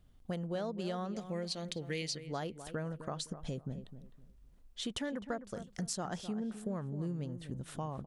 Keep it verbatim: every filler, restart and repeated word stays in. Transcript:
when well beyond the horizontal rays of light thrown across the pavement. She turned abruptly and saw a human form looming through the fog.